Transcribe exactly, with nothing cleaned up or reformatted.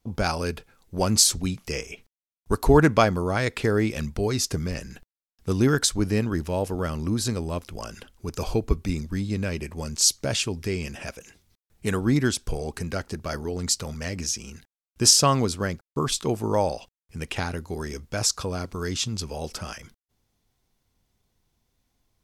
ballad One Sweet Day. Recorded by Mariah Carey and Boyz two Men, the lyrics within revolve around losing a loved one with the hope of being reunited one special day in heaven. In a reader's poll conducted by Rolling Stone magazine, this song was ranked first overall in the category of best collaborations of all time.